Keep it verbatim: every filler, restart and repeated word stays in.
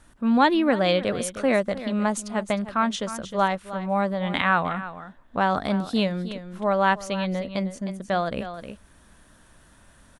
From what he related, it was clear that he must have been conscious of life for more than an hour, while inhumed, before lapsing into insensibility.